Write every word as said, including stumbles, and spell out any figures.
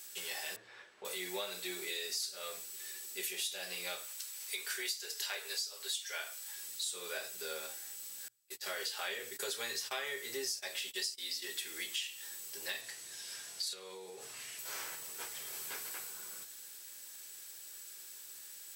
in your hand. What you want to do is, um, if you're standing up, increase the tightness of the strap so that the guitar is higher, because when it's higher, it is actually just easier to reach the neck. So